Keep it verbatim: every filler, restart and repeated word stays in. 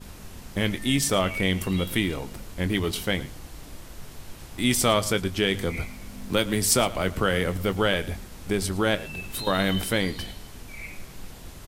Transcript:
And Esau came from the field, and he was faint. Esau said to Jacob, Let me sup, I pray, of the red, this red, for I am faint.